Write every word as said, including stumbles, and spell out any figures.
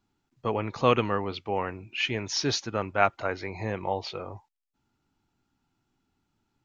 But when Clodomir was born, she insisted on baptizing him also.